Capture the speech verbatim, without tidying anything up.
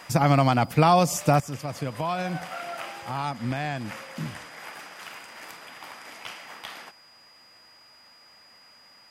Das ist einfach nochmal ein Applaus. Das ist, was wir wollen. Amen.